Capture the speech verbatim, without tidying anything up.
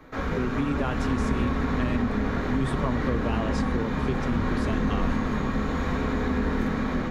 Go to reedy dot t c and use the promo code VALLAS for fifteen percent off.